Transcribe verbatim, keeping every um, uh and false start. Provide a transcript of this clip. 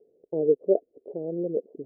I regret time limits now.